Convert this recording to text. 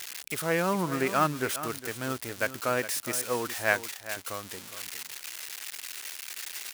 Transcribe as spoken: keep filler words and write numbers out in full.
If I only understood the motive that guides this old hag to continue.